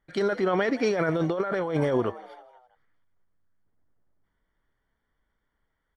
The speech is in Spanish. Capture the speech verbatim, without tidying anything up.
aquí en Latinoamérica y ganando en dólares o en euros.